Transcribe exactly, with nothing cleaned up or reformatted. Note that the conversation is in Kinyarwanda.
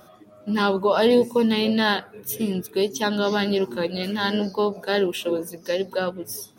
Ntabwo ari uko nari natsinzwe cyangwa banyirukanye, nta nubwo bwari ubushobozi bwari bwabuze.